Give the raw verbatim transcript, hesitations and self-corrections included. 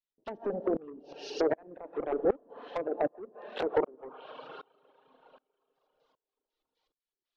Pot un camí de gran recorregut o de petit recorregut.